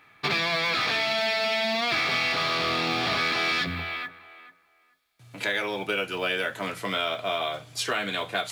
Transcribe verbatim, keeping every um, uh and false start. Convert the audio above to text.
Okay, I got a little bit of delay there coming from a, a Strymon El Cap